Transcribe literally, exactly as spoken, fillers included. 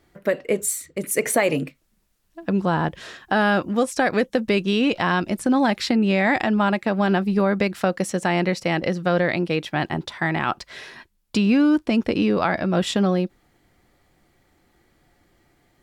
but it's it's exciting. I'm glad. Uh, we'll start with the biggie. Um, it's an election year. And Monica, one of your big focuses, I understand, is voter engagement and turnout. Do you think that you are emotionally